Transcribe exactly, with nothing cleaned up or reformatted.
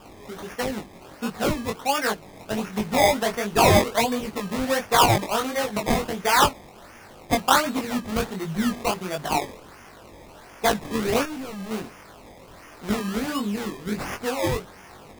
He said, he turned the corner, and he began by saying, God, only you can do this, God, I'm earning it, and the whole thing's out. And finally giving you permission to do something about it. God created me. Renew me. Restore